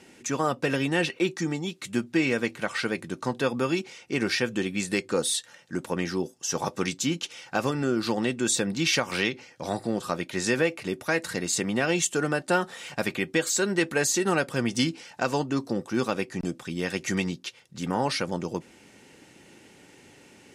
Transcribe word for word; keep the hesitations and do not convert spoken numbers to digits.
Durant un pèlerinage écuménique de paix avec l'archevêque de Canterbury et le chef de l'Église d'Écosse. Le premier jour sera politique, avant une journée de samedi chargée. Rencontre avec les évêques, les prêtres et les séminaristes le matin, avec les personnes déplacées dans l'après-midi, avant de conclure avec une prière écuménique. Dimanche, avant de reposer.